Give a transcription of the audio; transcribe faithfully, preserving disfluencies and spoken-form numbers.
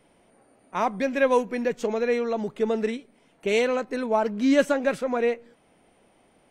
ആഭ്യന്തര വകുപ്പിന്റെ ചുമതലയുള്ള മുഖ്യമന്ത്രി കേരളത്തിൽ വർഗീയ സംഘർഷം വരെ